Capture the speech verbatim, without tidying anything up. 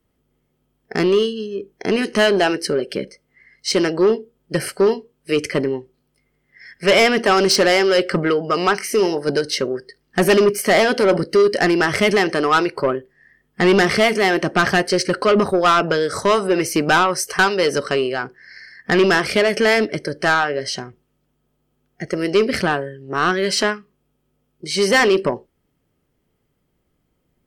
אני, אני אותה ילדה מצולקת, שנגעו, דפקו והתקדמו. והם את העונש שלהם לא יקבלו במקסימום עבודות שירות. אז אני מצטערת על הבוטות, אני מאחלת להם את הנורא מכל. אני מאחלת להם את הפחד שיש לכל בחורה ברחוב, במסיבה או סתם באיזו חגיגה. אני מאחלת להם את אותה הרגשה. אתם יודעים בכלל מה הרגשה? בשביל זה אני פה.